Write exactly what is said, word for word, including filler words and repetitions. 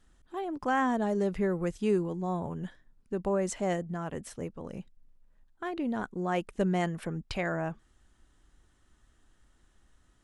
I am glad I live here with you alone. The boy's head nodded sleepily. I do not like the men from Terra.